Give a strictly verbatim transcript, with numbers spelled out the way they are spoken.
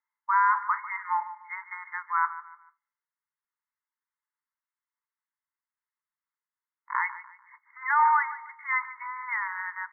Voir prochainement. Je vais le voir. Ah, sinon, écoutez, Annulez euh, la